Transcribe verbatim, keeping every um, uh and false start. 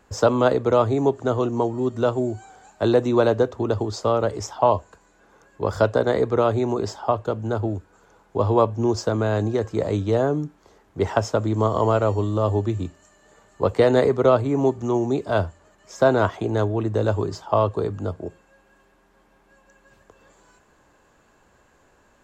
سمى إبراهيم ابنه المولود له الذي ولدته له سارة إسحاق، وختن إبراهيم إسحاق ابنه وهو ابن ثمانية أيام بحسب ما أمره الله به. وكان إبراهيم ابن مئة سنة حين ولد له إسحاق ابنه.